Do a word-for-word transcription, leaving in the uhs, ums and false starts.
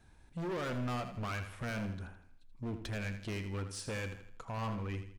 "You are not my friend," Lieutenant Gatewood said calmly.